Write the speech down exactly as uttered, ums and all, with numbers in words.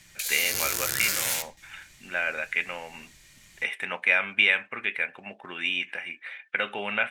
o algo así, no, la verdad que no, este, no quedan bien porque quedan como cruditas y, pero con una